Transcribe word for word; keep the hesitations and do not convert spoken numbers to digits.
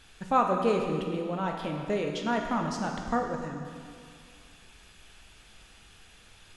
My father gave him to me when I came of age, and I promised not to part with him.